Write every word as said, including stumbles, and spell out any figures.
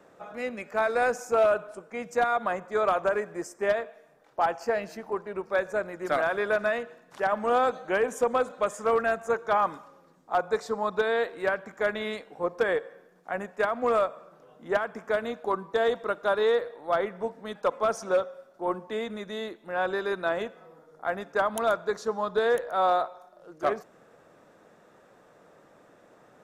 बातमी निखालस चुकीच्या माहितीवर आधारित दिसते. पाचशे ऐंशी कोटी रुपयाचा निधी मिळालेला नाही, त्यामुळे गैरसमज पसरवण्याचं काम अध्यक्ष महोदय या ठिकाणी होतंय आणि त्यामुळे या ठिकाणी कोणत्याही प्रकारे व्हाईट बुक मी तपासलं, कोणतेही निधी मिळालेले नाहीत आणि त्यामुळे अध्यक्ष महोदय